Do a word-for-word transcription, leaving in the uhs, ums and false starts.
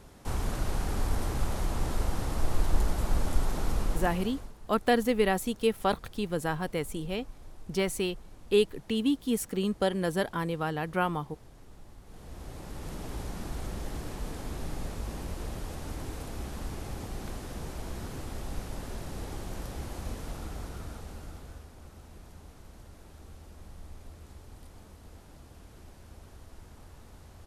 ظاہری اور طرز وراثی کے فرق کی وضاحت ایسی ہے جیسے ایک ٹی وی کی اسکرین پر نظر آنے والا ڈرامہ ہو۔